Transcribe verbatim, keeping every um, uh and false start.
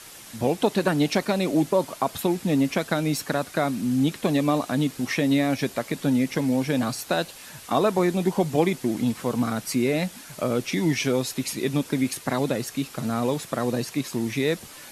Bol to teda nečakaný útok, absolútne nečakaný, skrátka nikto nemal ani tušenia, že takéto niečo môže nastať, alebo jednoducho boli tu informácie, či už z tých jednotlivých spravodajských kanálov, spravodajských služieb,